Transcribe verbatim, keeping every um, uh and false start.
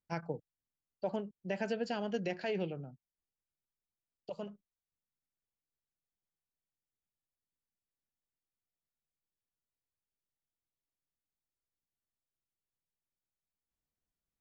থাকো, তখন দেখা যাবে যে আমাদের দেখাই হলো না। তখন